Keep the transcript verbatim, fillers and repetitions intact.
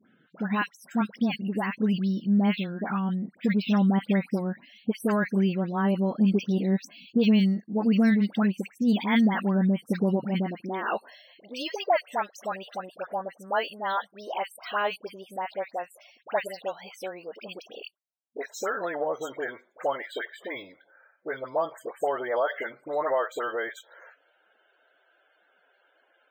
Perhaps Trump can't exactly be measured on traditional metrics or historically reliable indicators, given what we learned in twenty sixteen and that we're amidst a global pandemic now. Do you think that Trump's twenty twenty performance might not be as tied to these metrics as presidential history would indicate? It certainly wasn't in twenty sixteen. In the month before the election, one of our surveys